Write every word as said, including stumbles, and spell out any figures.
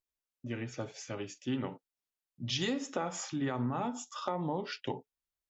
diris la servistino. Ĝi estas lia majstra moŝto.